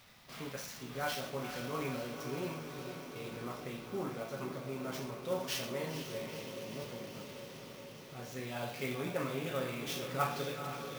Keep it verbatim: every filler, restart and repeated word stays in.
את הספיגה של הפוליפנולים הרציניים במערכת העיכול, ואז אנחנו מקבלים משהו מתוק, שמן ולא טוב. אז האלקלואיד המהיר שנקרא